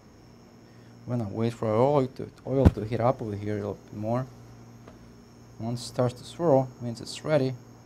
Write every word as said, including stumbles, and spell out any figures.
We're gonna wait for oil to oil to heat up over here a little bit more. Once it starts to swirl, means it's ready.